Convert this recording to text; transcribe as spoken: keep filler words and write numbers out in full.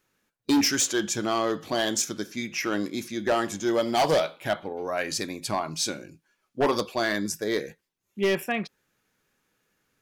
interested to know plans for the future and if you're going to do another capital raise anytime soon. What are the plans there? Yeah, thanks.